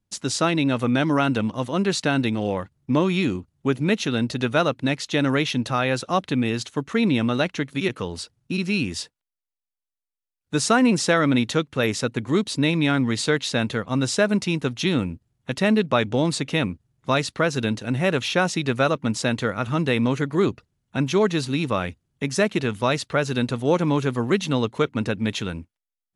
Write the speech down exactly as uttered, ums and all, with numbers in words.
the signing of a Memorandum of Understanding or M O U with Michelin to develop next-generation tyres optimized for premium electric vehicles, E Vs. The signing ceremony took place at the group's Nanyang Research Center on the seventeenth of June, attended by Bong Kim, Vice President and Head of Chassis Development Center at Hyundai Motor Group, and Georges Levi, Executive Vice President of Automotive Original Equipment at Michelin.